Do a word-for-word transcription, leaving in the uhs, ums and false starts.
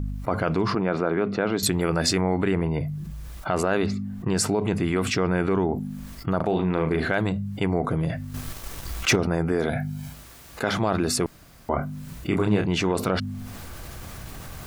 пока душу не разорвет тяжестью невыносимого бремени, а зависть не слопнет ее в черную дыру, наполненную грехами и муками. Черные дыры. Кошмар для всего, ибо нет ничего страшного,